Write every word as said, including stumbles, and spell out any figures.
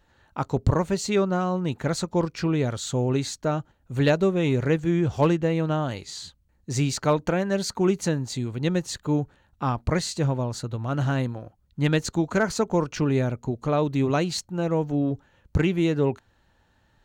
Ako profesionálny krasokorčuliar solista v ľadovej revue Holiday on Ice. Získal trénerskú licenciu v Nemecku a presťahoval sa do Mannheimu. Nemeckú krasokorčuliarku Klaudiu Leistnerovú priviedol